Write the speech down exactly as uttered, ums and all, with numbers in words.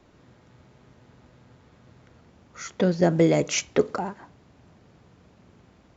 что за блядь штука